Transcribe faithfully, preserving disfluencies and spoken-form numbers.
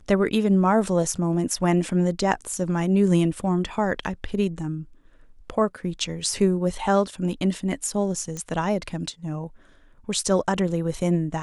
There were even marvelous moments when, from the depths of my newly informed heart, I pitied them. Poor creatures who, withheld from the infinite solaces that I had come to know, were still utterly within that